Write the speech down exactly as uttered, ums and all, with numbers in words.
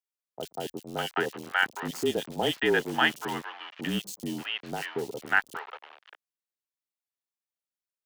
like with macro evolution. We say that microevolution leads to macroevolution.